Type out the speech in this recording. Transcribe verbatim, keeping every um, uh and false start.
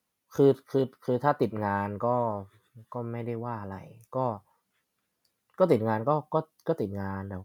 คือ คือ คือถ้าติดงานก็ ก็ไม่ได้ว่าอะไร ก็ ก็ติดงาน ก็ ก็ ก็ติดงาน แต่